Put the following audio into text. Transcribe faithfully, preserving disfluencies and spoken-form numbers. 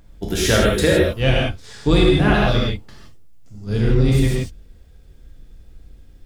The shadow tip. Yeah. Well, even that, like, literally